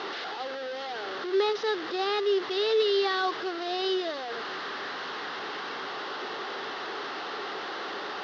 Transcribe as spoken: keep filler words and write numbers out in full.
You messed up Daddy video creator.